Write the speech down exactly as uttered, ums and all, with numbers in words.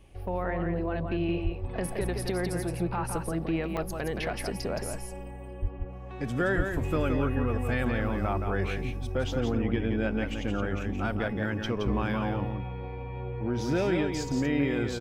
for, and we want to be as good of stewards as we can possibly be of what's been entrusted to us. It's very fulfilling working with a family-owned operation, especially when you get into that next generation. I've got grandchildren of my own. Resilience to me is